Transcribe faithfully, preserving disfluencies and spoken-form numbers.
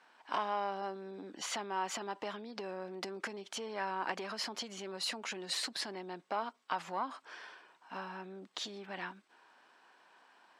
Euh, ça m'a, ça m'a permis de, de me connecter à, à des ressentis, des émotions que je ne soupçonnais même pas avoir, euh, qui, voilà,